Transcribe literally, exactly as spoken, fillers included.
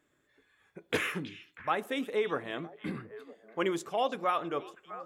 By faith, Abraham, when he was called to go out into a